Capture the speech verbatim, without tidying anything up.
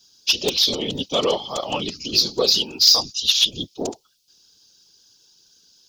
Fidèle se réunit alors en l'église voisine Santi Filippo.